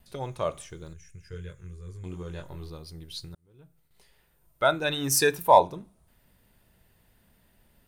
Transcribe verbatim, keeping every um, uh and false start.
İşte onu tartışıyor. Yani şunu şöyle yapmamız lazım, bunu böyle yapmamız lazım gibisinden böyle. Ben de hani inisiyatif aldım.